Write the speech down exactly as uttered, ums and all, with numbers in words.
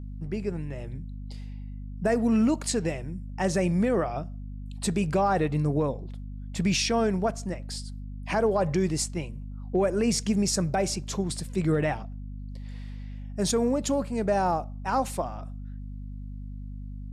bigger than them, they will look to them as a mirror to be guided in the world, to be shown what's next. How do I do this thing? Or at least give me some basic tools to figure it out. And so when we're talking about alpha,